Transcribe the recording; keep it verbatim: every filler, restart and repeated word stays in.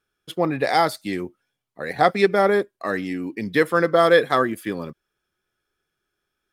just wanted to ask you, are you happy about it? Are you indifferent about it? How are you feeling about it?